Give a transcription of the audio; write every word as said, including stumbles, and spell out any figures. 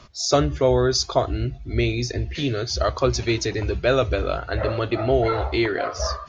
Sunflowers, cotton, maize and peanuts are cultivated in the Bella Bella and the Muddy Mole areas.